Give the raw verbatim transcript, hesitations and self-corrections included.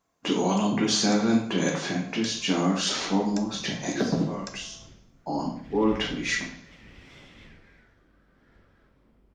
To one of the Seventh day Adventist Church's foremost experts on World Mission.